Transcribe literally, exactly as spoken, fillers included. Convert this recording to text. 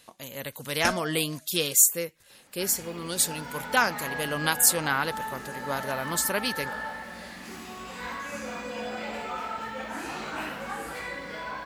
e recuperiamo le inchieste che secondo noi sono importanti a livello nazionale per quanto riguarda la nostra vita.